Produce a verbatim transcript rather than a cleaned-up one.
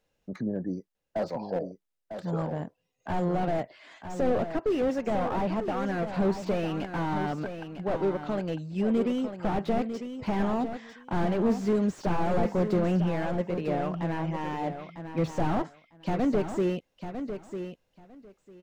community as a whole. As I love it. I love it. So a couple of years ago, I had the honor of hosting um, what we were calling a Unity Project panel, uh, and it was Zoom style like we're doing here on the video, and I had yourself, Kevin Dixie, Kevin Dixie, Kevin Dixie,